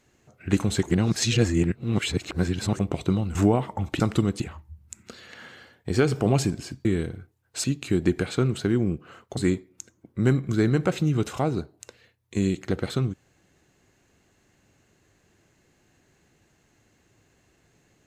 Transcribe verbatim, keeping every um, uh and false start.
Les conséquences psychasées, son comportement, voire en pire symptomatique. Et ça, pour moi, c'est, c'est euh, si que des personnes, vous savez, où quand vous avez même, vous avez même pas fini votre phrase, et que la personne vous